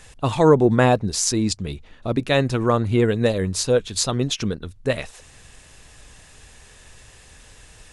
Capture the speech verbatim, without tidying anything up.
A horrible madness seized me. I began to run here and there in search of some instrument of death.